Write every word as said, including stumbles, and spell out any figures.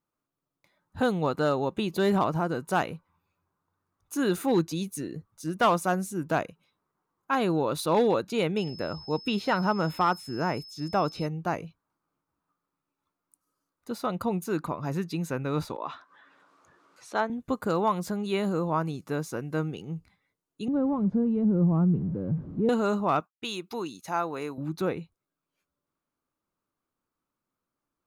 恨我的，我必追讨他的债，自父及子，直到三四代。爱我守我诫命的，我必向他们发慈爱，直到千代。这算控制狂还是精神勒索啊？三，不可妄称耶和华你的神的名，因为妄称耶和华名的，耶和华必不以他为无罪。